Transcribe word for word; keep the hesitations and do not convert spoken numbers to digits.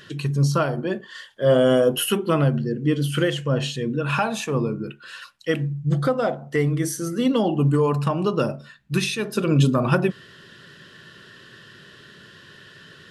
şirketin sahibi e, tutuklanabilir, bir süreç başlayabilir, her şey olabilir. E, bu kadar dengesizliğin olduğu bir ortamda da dış yatırımcıdan hadi